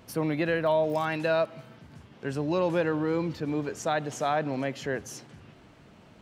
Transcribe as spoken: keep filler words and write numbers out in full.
So when we get it all lined up, there's a little bit of room to move it side to side, and we'll make sure it's